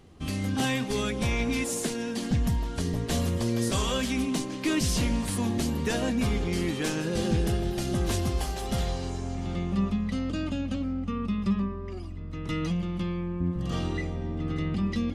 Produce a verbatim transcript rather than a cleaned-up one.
爱我一次，做一个幸福的女人。